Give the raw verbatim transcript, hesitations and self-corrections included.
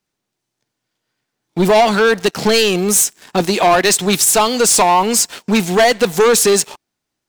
We've all heard the claims of the artist. We've sung the songs. We've read the verses.